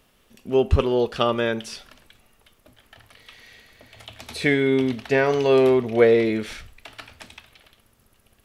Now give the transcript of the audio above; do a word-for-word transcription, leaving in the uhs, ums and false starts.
we'll put a little comment to download Wave